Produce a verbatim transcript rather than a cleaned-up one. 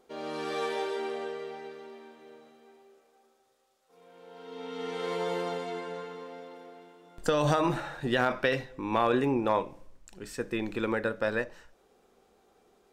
तो हम यहाँ पे मावलिंग नॉन्ग, इससे तीन किलोमीटर पहले